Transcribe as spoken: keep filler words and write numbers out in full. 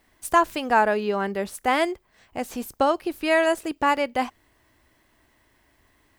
stuffing out of you, understand? As he spoke, he fearlessly patted the